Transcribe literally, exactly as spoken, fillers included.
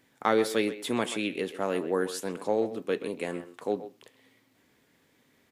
Obviously, too much heat is probably worse than cold, but again, cold